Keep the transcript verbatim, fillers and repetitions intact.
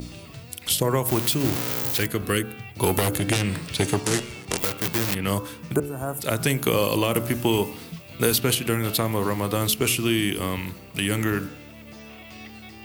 Start off with two. Take a break, go back again. Take a break, go back again, you know. It doesn't have to. I think uh, a lot of people, especially during the time of Ramadan, especially um, the younger